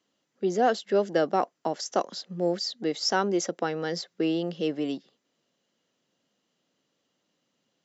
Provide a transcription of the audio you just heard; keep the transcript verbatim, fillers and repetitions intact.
results drove the bulk of stocks moves with some disappointments weighing heavily